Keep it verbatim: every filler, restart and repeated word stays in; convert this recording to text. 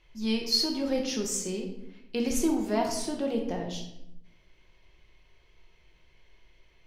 Verrouillez ceux du rez-de-chaussée et laissez ouverts ceux de l'étage.